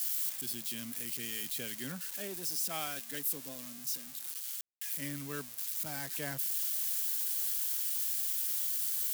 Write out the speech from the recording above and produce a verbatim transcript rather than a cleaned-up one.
This is Jim, a k a. Chattagooner. Hey, this is Saad, great footballer on this end. And we're back after...